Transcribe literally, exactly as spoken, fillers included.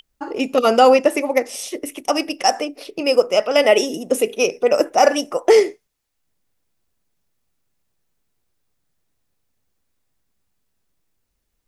Y tomando agüita así como que, es que está muy picante y me gotea por la nariz y no sé qué, pero está rico.